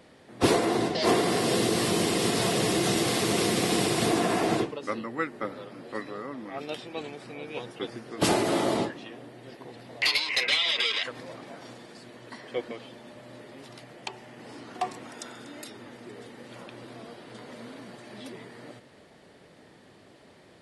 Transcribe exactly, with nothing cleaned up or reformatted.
Dando vueltas alrededor, ¿no? Çok hoş.